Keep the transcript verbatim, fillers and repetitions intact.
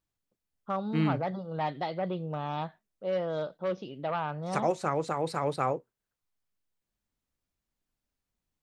Không, hỏi Ừ. gia đình là đại gia đình mà. Bây giờ thôi chị đáp án nhá. sáu sáu sáu sáu sáu.